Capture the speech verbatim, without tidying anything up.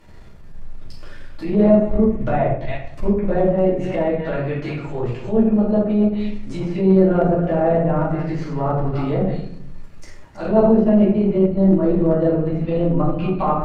तो ये है फ्रूट बैट है। फ्रूट बैट है, इसका एक प्राकृतिक होस्ट होस्ट मतलब कि जिससे ये रह सकता है जहाँ से इसकी शुरुआत होती है। अगला क्वेश्चन एक ही देखते हैं, मई दो हजार उन्नीस में मंकी पॉक्स